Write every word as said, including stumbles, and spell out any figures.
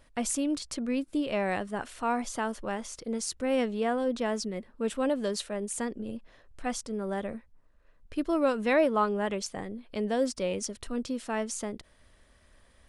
I seemed to breathe the air of that far southwest in a spray of yellow jasmine which one of those friends sent me, pressed in a letter. People wrote very long letters then, in those days of twenty-five cent